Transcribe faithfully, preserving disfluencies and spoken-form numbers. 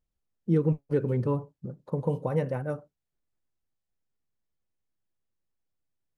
yêu công việc của mình thôi, không không quá nhàm chán đâu.